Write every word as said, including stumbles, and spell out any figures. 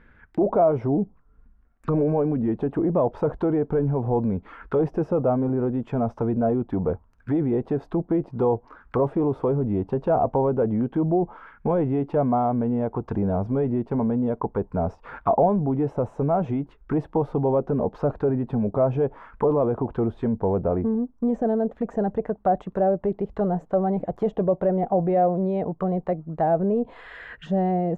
ukážu tomu môjmu dieťaťu iba obsah, ktorý je pre ňoho vhodný. To isté sa dá, milí rodičia, nastaviť na YouTube. Vy viete vstúpiť do profilu svojho dieťaťa a povedať YouTube, moje dieťa má menej ako trinásť, moje dieťa má menej ako pätnásť. A on bude sa snažiť prispôsobovať ten obsah, ktorý deťom ukáže podľa veku, ktorú ste mu povedali. Mm, mne sa na Netflixe napríklad páči práve pri týchto nastavovaniach, a tiež to bol pre mňa objav nie úplne tak dávny, že